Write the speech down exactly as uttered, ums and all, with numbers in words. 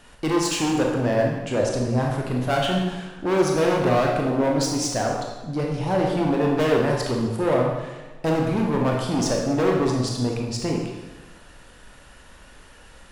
It is true that the man, dressed in the African fashion, was very dark and enormously stout, yet he had a human and very masculine form, and the beautiful Marquise had no business to make a mistake.